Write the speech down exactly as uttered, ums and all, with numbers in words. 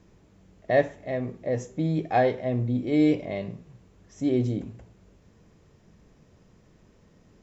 F M S P I M D A and C A G